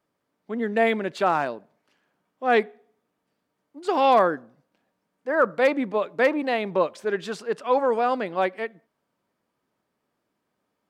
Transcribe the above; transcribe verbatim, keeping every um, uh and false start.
when you're naming a child. Like, it's hard. There are baby book, baby name books that are just, it's overwhelming. Like, it,